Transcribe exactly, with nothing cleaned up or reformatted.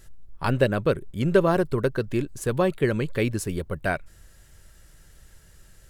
அந்த நபர் இந்த வாரத் தொடக்கத்தில் செவ்வாய்க்கிழமை கைது செய்யப்பட்டார்.